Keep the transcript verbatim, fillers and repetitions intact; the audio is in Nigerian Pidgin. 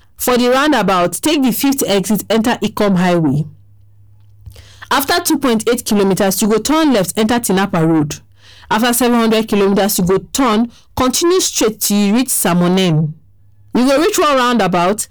For the roundabout, take the fifth exit, enter Ikom Highway. After two point eight kilometers, you go turn left, enter Tinapa Road. After seven hundred kilometers, you go turn, continue straight till you reach Samonem. You go reach one roundabout,